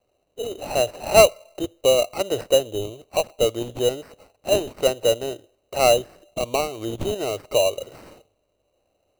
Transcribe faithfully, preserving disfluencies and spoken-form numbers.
It has helped deeper understanding of the regions and strengthened ties among regional scholars.